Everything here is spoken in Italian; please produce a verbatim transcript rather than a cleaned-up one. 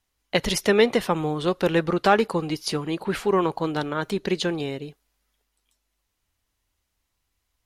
È tristemente famoso per le brutali condizioni cui furono condannati i prigionieri.